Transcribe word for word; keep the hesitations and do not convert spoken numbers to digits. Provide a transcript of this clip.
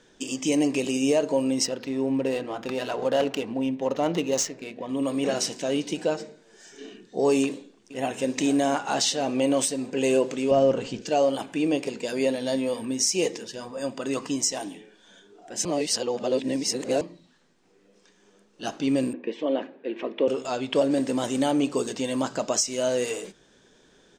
y tienen que lidiar con una incertidumbre en materia laboral que es muy importante, que hace que cuando uno mira las estadísticas, hoy en Argentina haya menos empleo privado registrado en las pymes que el que había en el año dos mil siete, o sea, hemos perdido quince años. Las pymes, que son la, el factor habitualmente más dinámico y que tiene más capacidad de,